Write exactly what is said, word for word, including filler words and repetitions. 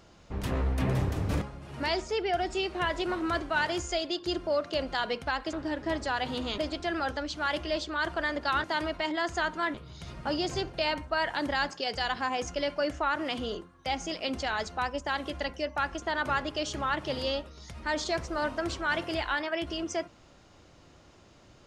MLC bureau chief हाजी मोहम्मद वारिस सईदी की report के मुताबिक पाकिस्तान घर घर जा रहे हैं डिजिटल मरदमशुमारी के लिए शुमार कुनंदगान में पहला सातवां और ये सिर्फ टैब पर अंदराज किया जा रहा है। इसके लिए कोई फॉर्म नहीं। तहसील इंचार्ज पाकिस्तान की तरक्की और पाकिस्तान आबादी के शुमार के लिए हर शख्स मरदमशुमारी के लिए आने वाली टीम से